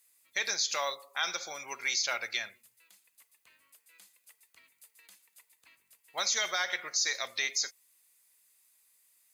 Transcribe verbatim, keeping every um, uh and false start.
Hit install and the phone would restart again. Once you are back, it would say update successful.